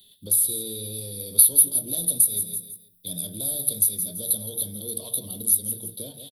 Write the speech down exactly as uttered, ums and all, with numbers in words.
بس بس هو في قبلها كان سايبنا. يعني قبلها كان سايبنا، قبلها كان هو كان ناوي يتعاقد مع نادي الزمالك وبتاع.